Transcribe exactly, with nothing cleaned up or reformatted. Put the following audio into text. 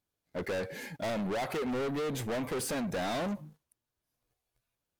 Okay. Um, Rocket Mortgage, one percent down.